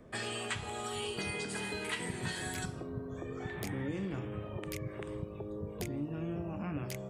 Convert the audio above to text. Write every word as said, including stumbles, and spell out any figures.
So, yun lang. Yun lang yung ano.